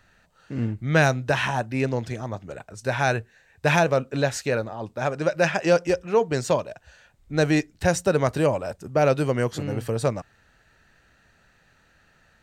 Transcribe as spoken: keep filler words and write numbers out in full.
Mm. Men det här, det är någonting annat med det här. Alltså det här, det här var läskigare än allt. Det här, det, det här, jag, jag, Robin sa det. När vi testade materialet, Berra, du var med också mm. när vi förra söndag.